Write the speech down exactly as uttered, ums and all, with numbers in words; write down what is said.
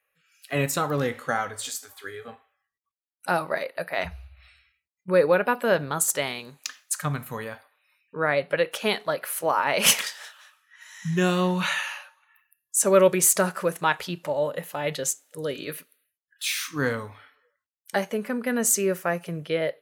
And it's not really a crowd, it's just the three of them. Oh, right. Okay. Wait, what about the Mustang? It's coming for you. Right, but it can't, like, fly. No. So it'll be stuck with my people if I just leave. True. I think I'm going to see if I can get